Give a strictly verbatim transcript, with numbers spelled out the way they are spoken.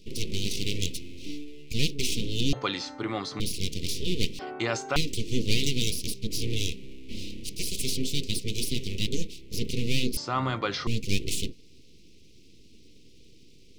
Полись в прямом смысле и останки вываливались из-под земли. В тысяча семьсот восьмидесятом году закрывают самое большое кладбище